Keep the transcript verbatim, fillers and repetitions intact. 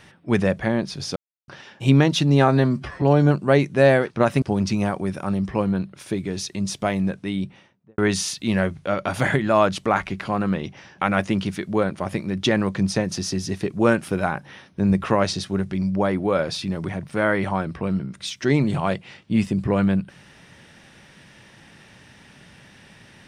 with their parents for so long. He mentioned the unemployment rate there, but I think pointing out with unemployment figures in Spain that the there is, you know, a, a very large black economy. And I think if it weren't for, I think the general consensus is if it weren't for that, then the crisis would have been way worse. You know, we had very high employment, extremely high youth employment.